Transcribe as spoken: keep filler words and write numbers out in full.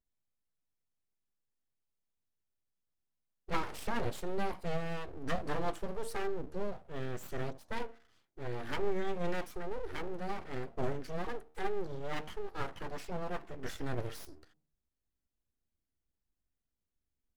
Ya şöyle, şimdi e, dra- dramaturgu sen bu e, süreçte e, hem yö- yönetmenin hem de e, oyuncuların en yakın arkadaşı olarak da düşünebilirsin.